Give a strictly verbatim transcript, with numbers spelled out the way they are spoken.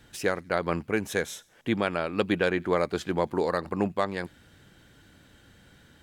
Siar Diamond Princess, di mana lebih dari dua ratus lima puluh orang penumpang yang